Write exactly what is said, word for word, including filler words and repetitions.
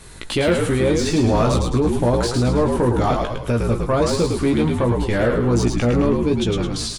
Carefree as he was, Blue Fox never forgot that the price of freedom from care was eternal vigilance.